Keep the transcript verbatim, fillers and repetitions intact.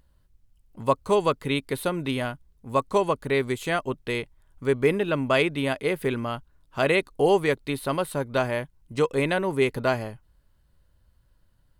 ਵੱਖੋ ਵੱਖਰੀ ਕਿਸਮ ਦੀਆਂ ਵੱਖੋ ਵੱਖਰੇ ਵਿਸ਼ਿਆਂ ਉੱਤੇ ਵਿਭਿੰਨ ਲੰਬਾਈ ਦੀਆਂ ਇਹ ਫਿਲਮਾਂ ਹਰੇਕ ਉਹ ਵਿਅਕਤੀ ਸਮਝ ਸਕਦਾ ਹੈ ਜੋ ਇਨ੍ਹਾਂ ਨੂੰ ਵੇਖਦਾ ਹੈ।